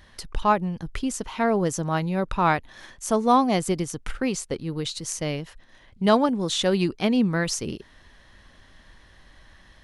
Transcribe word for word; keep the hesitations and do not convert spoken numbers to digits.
to pardon a piece of heroism on your part, so long as it is a priest that you wish to save. No one will show you any mercy.